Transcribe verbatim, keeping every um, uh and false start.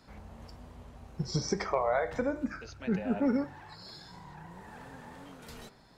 It's just a car accident? It's my dad.